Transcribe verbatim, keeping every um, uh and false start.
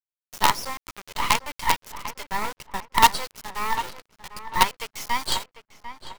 Fasten with a hypertight, developed by Paget Light Extension.